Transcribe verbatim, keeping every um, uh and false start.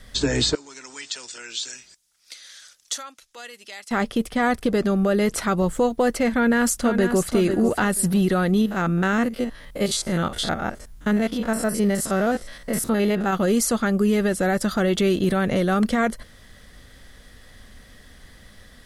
ترامپ بار دیگر تاکید کرد که به دنبال توافق با تهران است تا به گفته او از ویرانی و مرگ اجتناب شود. اندکی پس از این اظهارات، اسماعیل بقایی سخنگوی وزارت خارجه ایران اعلام کرد